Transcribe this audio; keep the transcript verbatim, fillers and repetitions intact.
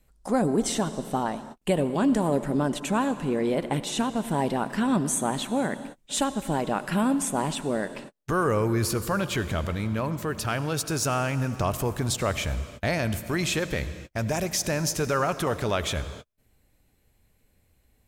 Grow with Shopify. Get a one dollar per month trial period at shopify.com slash work. Shopify.com slash work. Burrow is a furniture company known for timeless design and thoughtful construction and free shipping, and that extends to their outdoor collection.